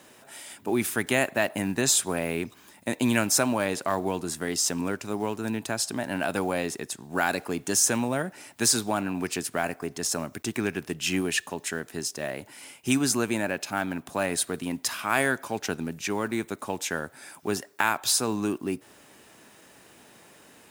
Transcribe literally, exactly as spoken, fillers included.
But we forget that in this way, and, and you know, in some ways, our world is very similar to the world of the New Testament, and in other ways, it's radically dissimilar. This is one in which it's radically dissimilar, particularly to the Jewish culture of his day. He was living at a time and place where the entire culture, the majority of the culture, was absolutely